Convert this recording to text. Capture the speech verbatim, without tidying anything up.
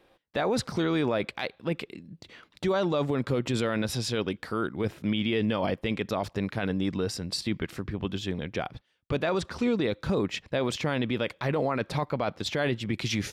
that was clearly like, I like, do I love when coaches are unnecessarily curt with media? No, I think it's often kind of needless and stupid for people just doing their jobs. But that was clearly a coach that was trying to be like, I don't want to talk about the strategy because you